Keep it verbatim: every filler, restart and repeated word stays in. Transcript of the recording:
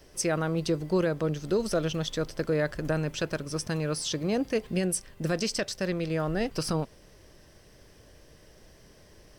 Cena nam idzie w górę bądź w dół, w zależności od tego, jak dany przetarg zostanie rozstrzygnięty, więc dwadzieścia cztery miliony to są